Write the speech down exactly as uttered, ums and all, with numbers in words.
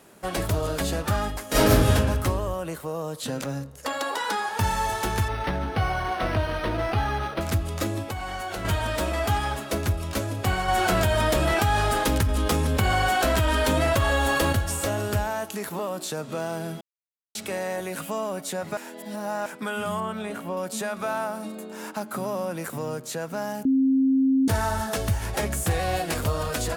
לכבוד שבת, הכל לכבוד שבת. סלט לכבוד שבת, משקה לכבוד שבת, מלון לכבוד שבת, הכל לכבוד שבת. אקסל לכבוד שבת.